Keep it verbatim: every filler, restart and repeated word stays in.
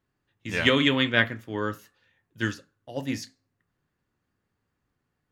He's yeah. yo-yoing back and forth. There's all these